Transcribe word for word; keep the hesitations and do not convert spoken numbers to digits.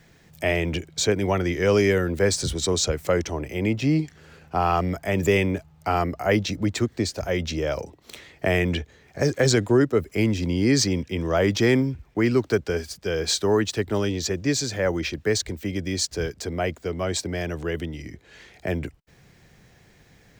And certainly one of the earlier investors was also Photon Energy. Um, and then um, A G, we took this to A G L. And as, as a group of engineers in, in RayGen, we looked at the, the storage technology and said, this is how we should best configure this to, to make the most amount of revenue. And